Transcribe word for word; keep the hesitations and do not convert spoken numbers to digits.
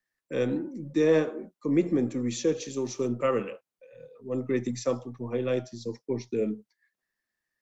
um, their commitment to research is also unparalleled. Uh, one great example to highlight is, of course, the